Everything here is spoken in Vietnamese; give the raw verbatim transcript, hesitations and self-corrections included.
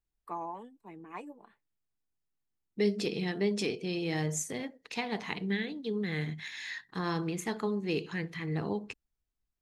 có thoải mái không ạ? Bên chị hả? Bên chị thì ờ, sếp khá là thoải mái, nhưng mà ờ, miễn sao công việc hoàn thành là ok.